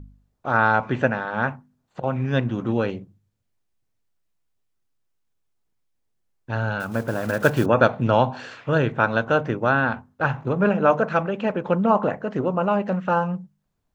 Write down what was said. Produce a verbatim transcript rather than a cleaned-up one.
อ่าปริศนาซ่อนเงื่อนอยู่ด้วยอ่าไม่เป็นไรไม่เป็นไรก็ถือว่าแบบเนาะเฮ้ยฟังแล้วก็ถือว่าอ่ะถือว่าไม่เป็นไรเราก็ทำได้แค่เป็นคนนอกแหละก็ถือว่ามาเล่าให้กันฟัง